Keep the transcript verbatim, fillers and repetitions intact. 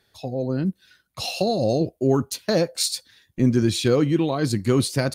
call in, call or text into the show. Utilize the Ghost Tactical